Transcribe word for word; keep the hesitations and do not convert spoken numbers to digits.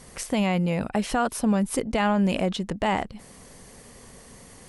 Next thing I knew, I felt someone sit down on the edge of the bed.